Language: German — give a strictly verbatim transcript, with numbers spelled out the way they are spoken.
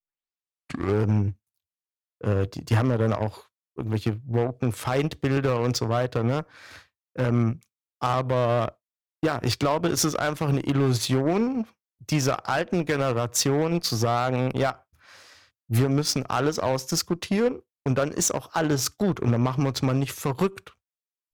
ähm, äh, die, die haben ja dann auch irgendwelche woken Feindbilder und so weiter, ne? Ähm, aber ja, ich glaube, es ist einfach eine Illusion dieser alten Generation zu sagen, ja, wir müssen alles ausdiskutieren und dann ist auch alles gut und dann machen wir uns mal nicht verrückt.